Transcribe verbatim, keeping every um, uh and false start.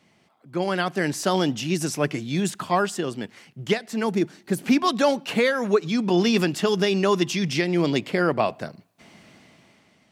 going out there and selling Jesus like a used car salesman. Get to know people, because people don't care what you believe until they know that you genuinely care about them.